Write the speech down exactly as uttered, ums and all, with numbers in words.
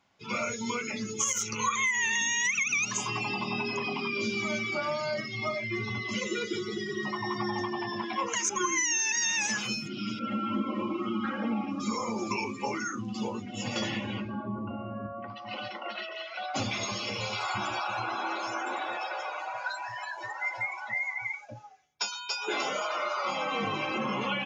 My money. My money. Now the Iron Punch.